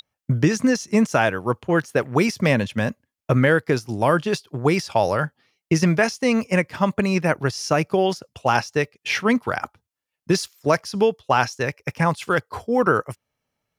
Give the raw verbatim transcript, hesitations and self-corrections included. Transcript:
Business Insider reports that Waste Management, America's largest waste hauler, is investing in a company that recycles plastic shrink wrap. This flexible plastic accounts for a quarter of